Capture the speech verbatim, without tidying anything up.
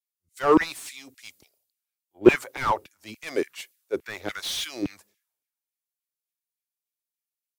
very few people live out the image that they have assumed